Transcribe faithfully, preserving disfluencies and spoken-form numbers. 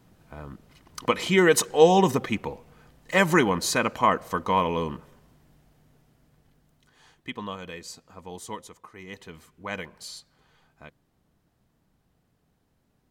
Um, but here it's all of the people, everyone set apart for God alone. People nowadays have all sorts of creative weddings. Uh,